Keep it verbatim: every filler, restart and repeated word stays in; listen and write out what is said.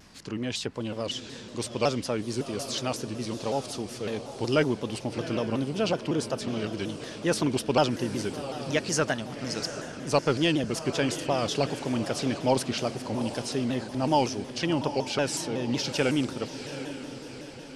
w Trójmieście, ponieważ gospodarzem całej wizyty jest trzynasty Dywizjon Trałowców, podległy pod ósmą Flotylę Obrony Wybrzeża, który stacjonuje w Gdyni. Jest on gospodarzem tej wizyty. Jakie zadania ma ten zespół? Zapewnienie bezpieczeństwa szlaków komunikacyjnych, morskich szlaków komunikacyjnych na morzu. Czynią to poprzez niszczyciele min, które